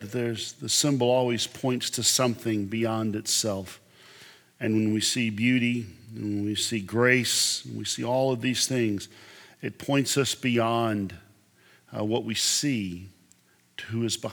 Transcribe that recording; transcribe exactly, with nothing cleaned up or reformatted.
there's the symbol always points to something beyond itself. And when we see beauty, when we see grace, when we see all of these things, it points us beyond uh, what we see to who is behind.